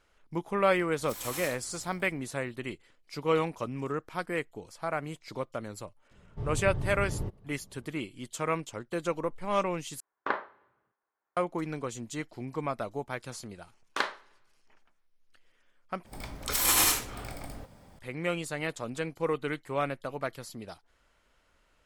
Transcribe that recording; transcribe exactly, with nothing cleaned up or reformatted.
무콜라이오에서 적의 에스 삼백 미사일들이 주거용 건물을 파괴했고 사람이 죽었다면서 러시아 테러리스트들이 이처럼 절대적으로 평화로운 시설을 싸우고 있는 것인지 궁금하다고 밝혔습니다. 한 백 명 이상의 전쟁 포로들을 교환했다고 밝혔습니다.